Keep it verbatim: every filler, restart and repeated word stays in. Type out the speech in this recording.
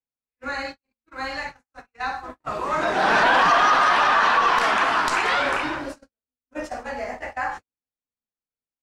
Cruel, cruel la casualidad, por favor. No, chaval, ya hasta acá.